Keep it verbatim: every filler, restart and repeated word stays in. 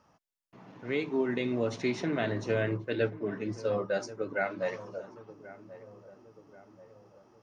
Ray Goulding was station manager and Philip Goulding served as program director.